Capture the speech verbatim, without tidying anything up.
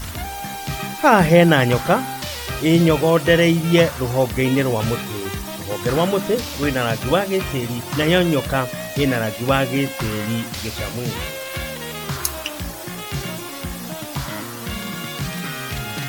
Haha hena nyoka inyogondereirie ruhonge-ini rwa muti. Ruhonge rwa muti rwina rangi wa gitiri, nayo nyoka ina rangi wa gitiri gicamu.